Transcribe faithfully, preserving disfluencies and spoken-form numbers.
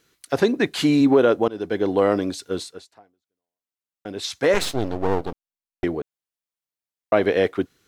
I think the key with it, one of the bigger learnings as, as time, and especially in the world of private equity,